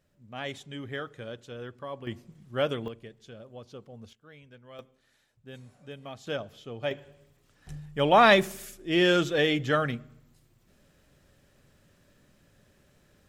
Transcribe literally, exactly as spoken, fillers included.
nice new haircuts. Uh, they'd probably rather look at uh, what's up on the screen than than than myself. So hey, your life is a journey.